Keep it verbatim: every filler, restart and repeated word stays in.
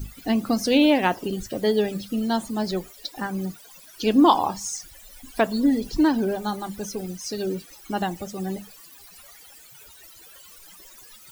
en konstruerad ilska. Det är ju en kvinna som har gjort en grimas för att likna hur en annan person ser ut när den personen